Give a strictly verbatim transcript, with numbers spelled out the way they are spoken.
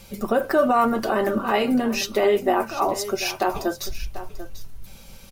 Die Brücke war mit einem eigenen Stellwerk ausgestattet.